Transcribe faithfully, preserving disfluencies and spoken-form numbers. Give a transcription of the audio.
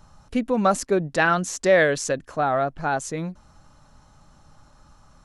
People must go downstairs, said Clara, passing.